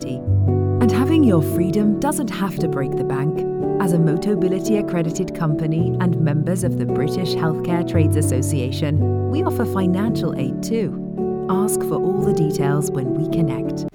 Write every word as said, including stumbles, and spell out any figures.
And having your freedom doesn't have to break the bank. As a Motability accredited company and members of the British Healthcare Trades Association, we offer financial aid too. Ask for all the details when we connect.